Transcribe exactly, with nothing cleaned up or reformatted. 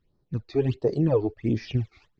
natürlich der innereuropäischen